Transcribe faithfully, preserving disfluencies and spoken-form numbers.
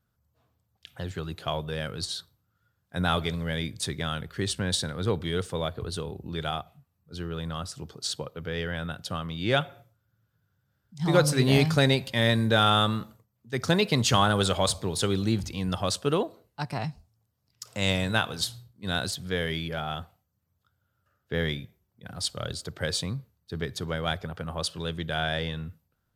It was really cold there. It was, and they were getting ready to go into Christmas, and it was all beautiful. Like it was all lit up. It was a really nice little spot to be around that time of year. How we got to the new there? clinic, and um, the clinic in China was a hospital, so we lived in the hospital. Okay. And that was, you know, it's very, uh, very, you know, I suppose depressing to be to be waking up in a hospital every day and